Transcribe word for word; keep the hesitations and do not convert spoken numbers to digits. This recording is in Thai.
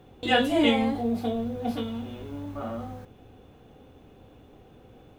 อย่าทิ้งกู